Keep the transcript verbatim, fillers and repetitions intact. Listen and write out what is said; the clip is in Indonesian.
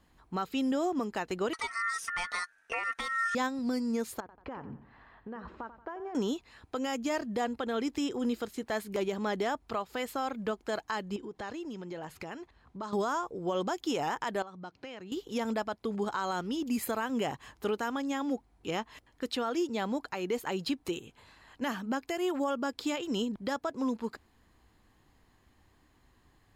Mavindo mengkategorikan yang menyesatkan. Nah, faktanya nih, pengajar dan peneliti Universitas Gadjah Mada, Profesor Doktor Adi Utarini menjelaskan bahwa Wolbachia adalah bakteri yang dapat tumbuh alami di serangga, terutama nyamuk, ya, kecuali nyamuk Aedes aegypti. Nah, bakteri Wolbachia ini dapat melumpuhkan